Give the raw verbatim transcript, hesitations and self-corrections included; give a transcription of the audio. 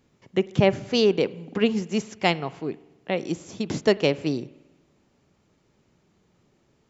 the cafe that brings this kind of food, right? It's hipster cafe.